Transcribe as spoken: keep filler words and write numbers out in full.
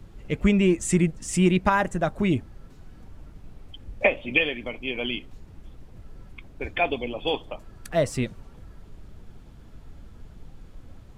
E quindi si, ri si riparte da qui? Eh, si deve ripartire da lì. Peccato per la sosta. Eh sì.